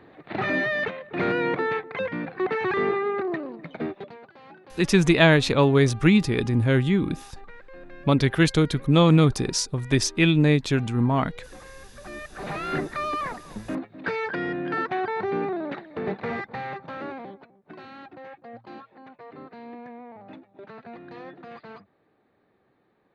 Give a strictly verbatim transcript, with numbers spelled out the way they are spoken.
It is the air she always breathed in her youth. Monte Cristo took no notice of this ill-natured remark.